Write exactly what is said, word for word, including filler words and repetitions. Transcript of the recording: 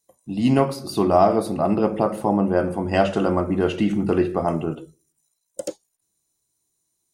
Linux, Solaris und andere Plattformen werden vom Hersteller mal wieder stiefmütterlich behandelt.